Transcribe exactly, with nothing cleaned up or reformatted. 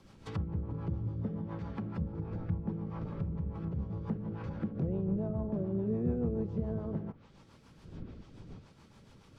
Ain't no illusion.